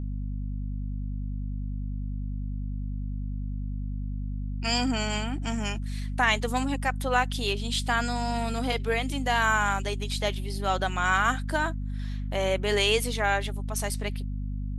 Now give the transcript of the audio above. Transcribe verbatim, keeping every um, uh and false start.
Uhum, uhum. Tá, então vamos recapitular aqui. A gente está no, no rebranding da, da identidade visual da marca. É, beleza, já, já vou passar isso para